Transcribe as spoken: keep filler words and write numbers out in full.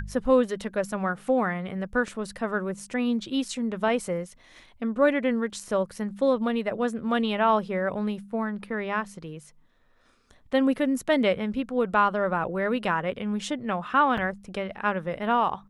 Suppose it took us somewhere foreign, and the purse was covered with strange Eastern devices, embroidered in rich silks, and full of money that wasn't money at all here, only foreign curiosities. Then we couldn't spend it, and people would bother about where we got it, and we shouldn't know how on earth to get it out of it at all.